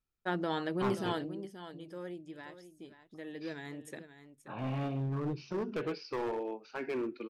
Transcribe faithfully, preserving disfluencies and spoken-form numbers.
Madonna, quindi Ah, sono, quindi sono genitori diversi delle due mense. Eh, onestamente questo sai che non te lo